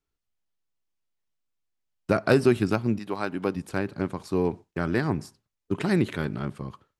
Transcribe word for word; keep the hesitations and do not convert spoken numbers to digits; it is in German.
Da, all solche Sachen, die du halt über die Zeit einfach so, ja, lernst. So Kleinigkeiten einfach.